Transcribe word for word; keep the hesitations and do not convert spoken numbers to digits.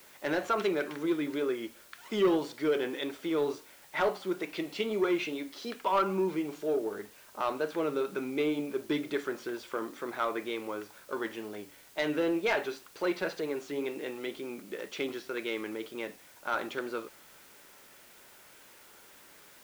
And that's something that really, really feels good and, and feels, helps with the continuation. You keep on moving forward. Um, that's one of the, the main, the big differences from, from how the game was originally. And then, yeah, just playtesting and seeing and, and making changes to the game and making it uh, in terms of